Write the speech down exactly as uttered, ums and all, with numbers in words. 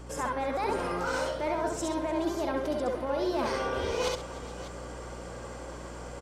A perder, pero siempre me dijeron que yo podía.